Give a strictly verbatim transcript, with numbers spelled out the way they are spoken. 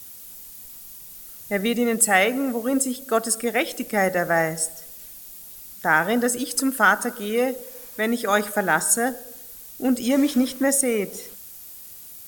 Er wird ihnen zeigen, worin sich Gottes Gerechtigkeit erweist. Darin, dass ich zum Vater gehe, wenn ich euch verlasse und ihr mich nicht mehr seht.